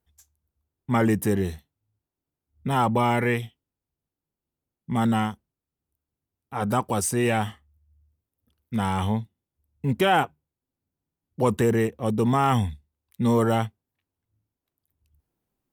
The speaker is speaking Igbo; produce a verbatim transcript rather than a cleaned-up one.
malitere na-agbagharị mana adakwasị ya n'ahụ. Nke a kpọtere ọdụm ahụ n'ụra